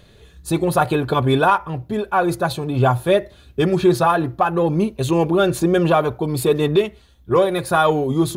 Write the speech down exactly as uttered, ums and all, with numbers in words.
C'est comme ça qu'elle campé là, en pile arrestation déjà faite, et mouche ça, il pas dormi, et si on prend, c'est même avec commissaire Dendin, l'on ça yo